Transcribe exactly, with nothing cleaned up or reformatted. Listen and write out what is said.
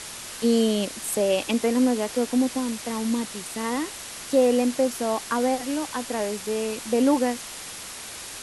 Y se entonces la novia quedó como tan traumatizada que él empezó a verlo a través de belugas